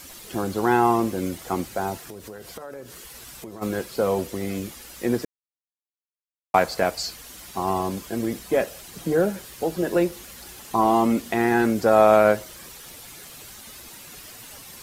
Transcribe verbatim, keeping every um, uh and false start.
turns around and comes back towards where it started. We run this, so we, in this five steps, um, and we get here, ultimately. Um, and uh,